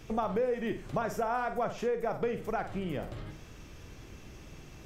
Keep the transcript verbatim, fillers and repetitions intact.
Mameire, mas a água chega bem fraquinha.